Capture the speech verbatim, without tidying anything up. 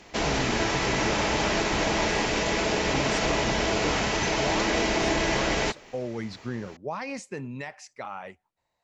Always greener. Why is the next guy